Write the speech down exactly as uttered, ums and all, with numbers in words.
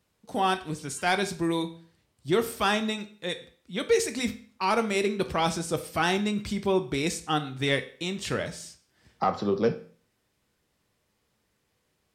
Quant with the status brew, you're finding, uh, you're basically automating the process of finding people based on their interests. Absolutely.